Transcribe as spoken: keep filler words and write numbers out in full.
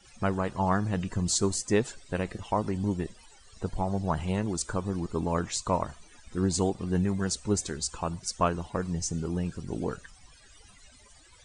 My right arm had become so stiff that I could hardly move it. The palm of my hand was covered with a large scar, the result of the numerous blisters caused by the hardness and the length of the work.